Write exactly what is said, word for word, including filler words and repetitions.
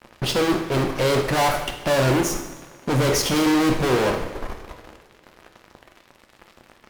in aircraft terms is extremely poor.